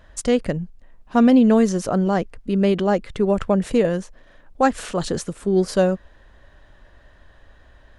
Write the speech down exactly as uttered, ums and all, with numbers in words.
Taken, how many noises unlike be made like to what one fears? Why flutters the fool so?